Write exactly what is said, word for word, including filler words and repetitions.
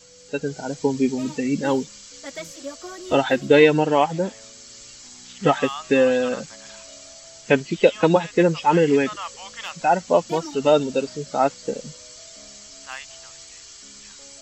ستات انت عارفهم بيبقوا متضايقين قوي. راحت جايه مره واحده، راحت آه كان في كام واحد كده مش عامل الواجب. انت عارف بقى في مصر بقى المدرسين ساعات